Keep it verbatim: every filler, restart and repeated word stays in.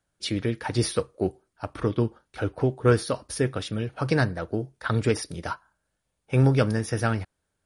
지위를 가질 수 없고 앞으로도 결코 그럴 수 없을 것임을 확인한다고 강조했습니다. 핵무기 없는 세상을